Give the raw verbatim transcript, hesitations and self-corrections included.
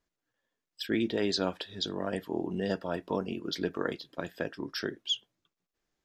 Three days after his arrival, nearby Bonny was liberated by Federal troops.